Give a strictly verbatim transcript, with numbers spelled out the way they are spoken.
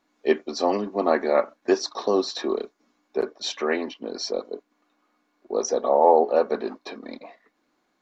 It was only when I got this close to it that the strangeness of it was at all evident to me.